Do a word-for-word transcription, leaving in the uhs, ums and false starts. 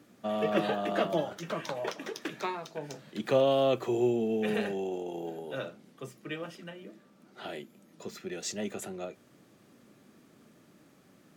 あイカコイカコイカコイカココスプレはしないよ。はい、コスプレはしないイカさんが